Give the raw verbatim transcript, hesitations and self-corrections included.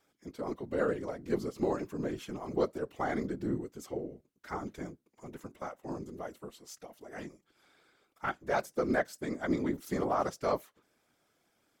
until Uncle Barry like gives us more information on what they're planning to do with this whole content on different platforms and vice versa stuff. Like I, I that's the next thing. I mean, we've seen a lot of stuff